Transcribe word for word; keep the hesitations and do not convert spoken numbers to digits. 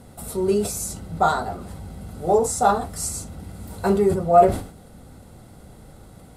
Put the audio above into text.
fleece bottom, wool socks under the water